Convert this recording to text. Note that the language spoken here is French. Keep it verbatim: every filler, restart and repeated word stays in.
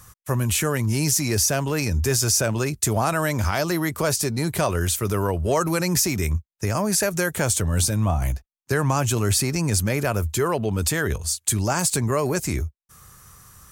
From ensuring easy assembly and disassembly to honoring highly requested new colors for their award-winning seating, they always have their customers in mind. Their modular seating is made out of durable materials to last and grow with you.